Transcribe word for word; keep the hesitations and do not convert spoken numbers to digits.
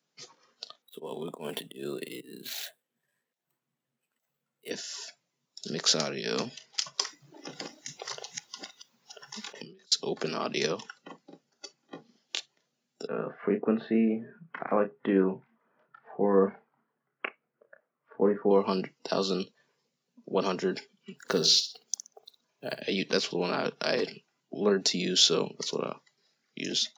So what we're going to do is, if mix audio, mix open audio, the frequency I like to do for forty-four thousand one hundred, because that's the one I, I learned to use, so that's what I'll use.